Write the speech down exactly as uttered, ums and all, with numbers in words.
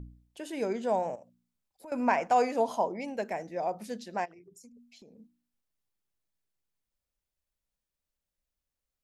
就是有一种会买到一种好运的感觉，而不是只买了一个纪录品。